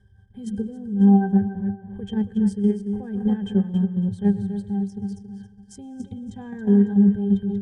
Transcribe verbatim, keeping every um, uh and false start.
His gloom, however, which I considered quite natural under the circumstances, seemed entirely unabated.